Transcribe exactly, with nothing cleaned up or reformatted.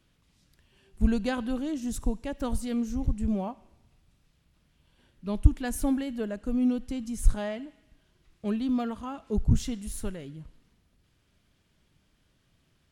Vous le garderez jusqu'au quatorzième jour du mois. Dans toute l'assemblée de la communauté d'Israël, on l'immolera au coucher du soleil.